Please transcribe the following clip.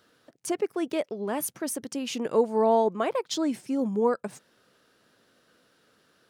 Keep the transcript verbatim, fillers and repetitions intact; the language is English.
typically get less precipitation overall, might actually feel more